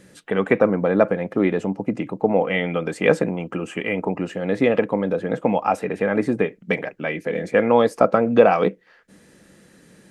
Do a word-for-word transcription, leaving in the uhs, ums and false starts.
creo que también vale la pena incluir eso un poquitico como en donde decías, en, en conclusiones y en recomendaciones, como hacer ese análisis de, venga, la diferencia no está tan grave,